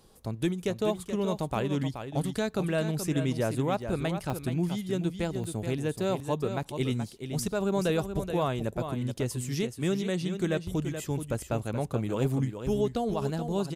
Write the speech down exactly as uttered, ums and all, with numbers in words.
En deux mille quatorze que l'on entend parler de lui. En tout cas, comme l'a annoncé le média The Wrap, Minecraft Movie vient de perdre son réalisateur Rob McElhenney. On ne sait pas vraiment d'ailleurs pourquoi il n'a pas communiqué à ce sujet, mais on imagine que la production ne se passe pas vraiment comme il aurait voulu. Pour autant, Warner Bros